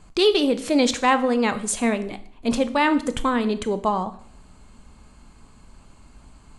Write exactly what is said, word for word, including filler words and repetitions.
Davy had finished raveling out his herring net, and had wound the twine into a ball.